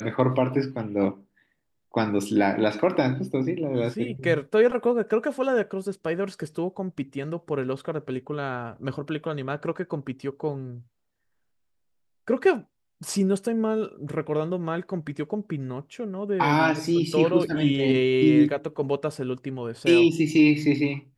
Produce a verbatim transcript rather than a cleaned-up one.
La mejor parte es cuando, cuando la- las cortan, justo, sí, la de las Sí, que películas. todavía recuerdo que creo que fue la de Across the Spiders que estuvo compitiendo por el Oscar de película, mejor película animada. Creo que compitió con, creo que, si no estoy mal, recordando mal, compitió con Pinocho, ¿no? De Ah, Guillermo sí, del sí, Toro justamente. y El Sí, gato con botas, el último sí, deseo. sí, sí, sí, sí.